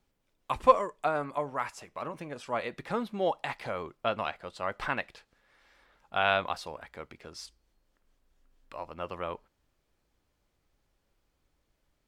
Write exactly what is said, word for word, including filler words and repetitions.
I put um, erratic, but I don't think that's right. It becomes more echoed, uh, not echoed, sorry, panicked. Um, I saw echoed because of another route.